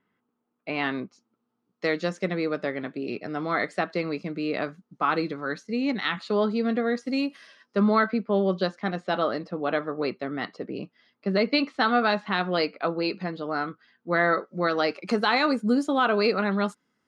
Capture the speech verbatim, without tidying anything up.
and they're just going to be what they're going to be. And the more accepting we can be of body diversity and actual human diversity, the more people will just kind of settle into whatever weight they're meant to be. Because I think some of us have like a weight pendulum where we're like, because I always lose a lot of weight when I'm real